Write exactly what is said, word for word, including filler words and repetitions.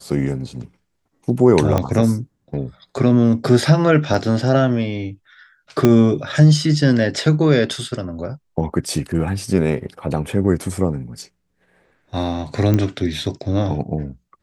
유현진이 후보에 아, 올라갔었어. 그럼, 어. 그러면 그 상을 받은 사람이 그 한 시즌의 최고의 투수라는 거야? 어, 그치. 그 한 시즌에 가장 최고의 투수라는 거지. 아, 그런 적도 어, 있었구나. 어.